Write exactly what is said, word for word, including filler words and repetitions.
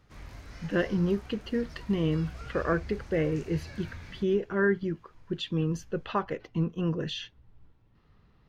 The Inuktitut name for Arctic Bay is Ikpiarjuk, which means "the pocket" in English.